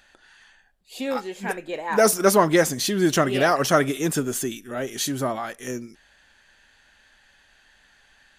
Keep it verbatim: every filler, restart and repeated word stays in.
She was just trying to get out. That's that's what I'm guessing. She was either trying to yeah. get out or trying to get into the seat, right? She was all like, and